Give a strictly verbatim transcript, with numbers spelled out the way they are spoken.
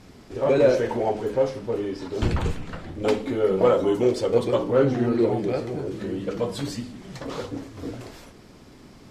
Voilà. Moi, je fais courant préfa, je ne peux pas les laisser tomber. Donc euh, voilà, mais bon, ça pose pas de problème, je lui le remplace, donc il n'y a pas de souci.